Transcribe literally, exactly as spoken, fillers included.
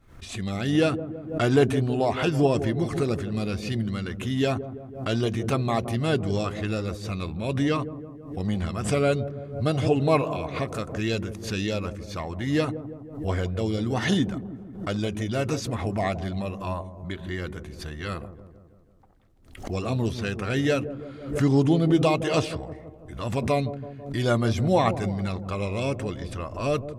الاجتماعية التي نلاحظها في مختلف المراسيم الملكية التي تم اعتمادها خلال السنة الماضية، ومنها مثلا منح المرأة حق قيادة السيارة في السعودية، وهي الدولة الوحيدة التي لا تسمح بعد للمرأة بقيادة السيارة. والأمر سيتغير في غضون بضعة أشهر، إضافة إلى مجموعة من القرارات والإجراءات